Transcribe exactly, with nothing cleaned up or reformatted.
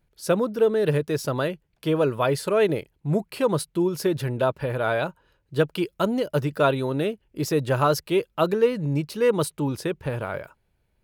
समुद्र में रहते समय, केवल वाइसरॉय ने मुख्य मस्तूल से झंडा फहराया, जबकि अन्य अधिकारियों ने इसे जहाज़ के अगले निचले मस्तूल से फहराया।